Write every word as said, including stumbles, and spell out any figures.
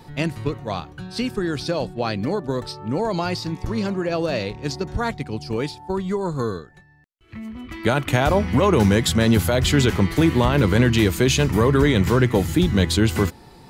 and foot rot. See for yourself why Norbrook's Noramycin three hundred L A is the practical choice for your herd. Got cattle? Rotomix manufactures a complete line of energy-efficient rotary and vertical feed mixers for